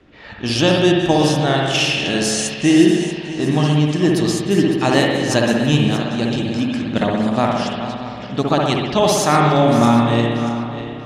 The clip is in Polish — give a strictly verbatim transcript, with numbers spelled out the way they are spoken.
żeby poznać styl, może nie tyle co styl, ale zagadnienia, jakie Glick brał na warsztat. Dokładnie to samo mamy